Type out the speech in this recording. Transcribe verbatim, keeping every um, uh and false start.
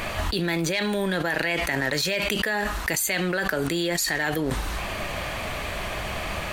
i mengem una barreta energètica que sembla que el dia serà dur.